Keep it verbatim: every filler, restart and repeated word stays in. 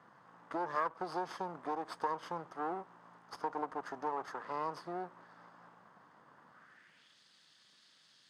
Good head position, good extension through. Let's take a look at what you're doing with your hands here.